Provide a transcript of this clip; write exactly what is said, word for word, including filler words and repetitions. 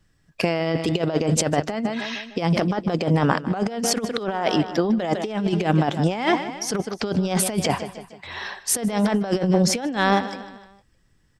Ketiga, bagian jabatan. Yang keempat, bagian nama. Bagian struktura itu berarti yang digambarnya strukturnya saja. Sedangkan bagian fungsional